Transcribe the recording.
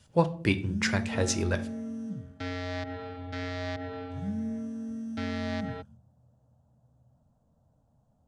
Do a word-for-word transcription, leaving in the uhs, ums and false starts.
What beaten track has he left?